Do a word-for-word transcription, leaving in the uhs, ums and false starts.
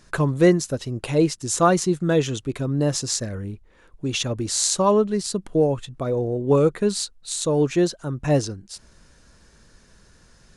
convinced that in case decisive measures become necessary, we shall be solidly supported by all workers, soldiers and peasants.